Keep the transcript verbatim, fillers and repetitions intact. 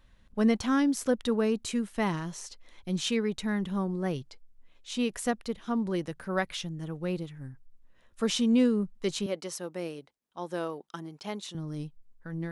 When the time slipped away too fast and she returned home late, she accepted humbly the correction that awaited her, for she knew that she had disobeyed, although unintentionally, her nurse.